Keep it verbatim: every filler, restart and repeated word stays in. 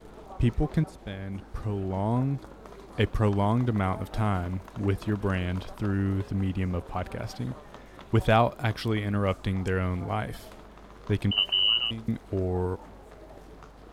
People can spend prolonged, a prolonged amount of time with your brand through the medium of podcasting without actually interrupting their own life. They can or